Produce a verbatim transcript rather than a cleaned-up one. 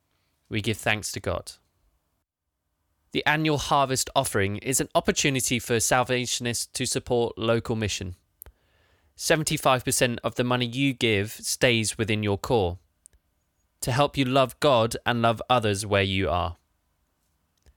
We give thanks to God. The annual harvest offering is an opportunity for Salvationists to support local mission. seventy-five percent of the money you give stays within your core, to help you love God and love others where you are.